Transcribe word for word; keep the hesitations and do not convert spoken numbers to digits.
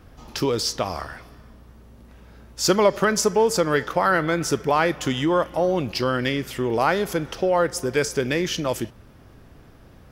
to a star. Similar principles and requirements apply to your own journey through life and towards the destination of eternity.